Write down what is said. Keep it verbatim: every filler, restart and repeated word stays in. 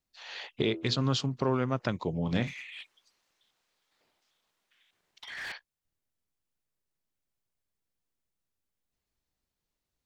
Eh, eso no es un problema tan común, ¿eh?